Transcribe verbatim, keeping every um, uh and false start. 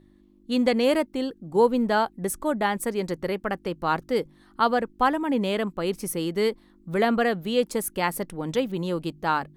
இந்த நேரத்தில், Govinda disco dancer என்ற திரைப்படத்தைப் பார்த்து, அவர் பல மணி நேரம் பயிற்சி செய்து, விளம்பர விஎச்எஸ் கேசட் ஒன்றை விநியோகித்தார்.